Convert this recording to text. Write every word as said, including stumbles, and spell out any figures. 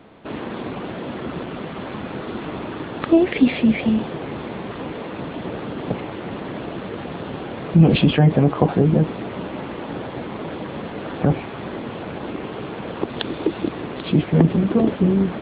Hey, Fifi. No, she's drinking the coffee again. Yeah. She's drinking coffee.